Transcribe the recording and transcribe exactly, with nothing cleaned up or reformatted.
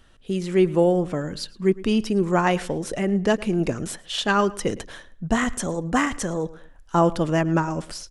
His revolvers, repeating rifles, and ducking guns shouted, "Battle! Battle!" out of their mouths.